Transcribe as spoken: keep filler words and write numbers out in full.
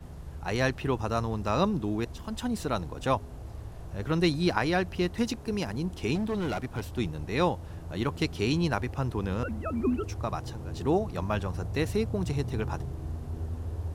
아이알피로 받아놓은 다음 노후에 천천히 쓰라는 거죠. 그런데 이 아이알피의 퇴직금이 아닌 개인 돈을 납입할 수도 있는데요. 이렇게 개인이 납입한 돈은 연금저축과 마찬가지로 연말정산 때 세액공제 혜택을 받